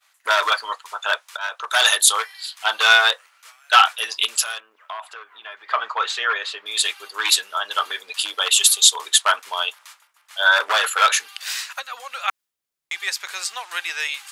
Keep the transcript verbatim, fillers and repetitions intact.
uh, working with propeller, uh, propeller head, sorry, and uh, that is in turn, after you know becoming quite serious in music with Reason, I ended up moving to Cubase just to sort of expand my uh, way of production. And I wonder, uh, Cubase, because it's not really the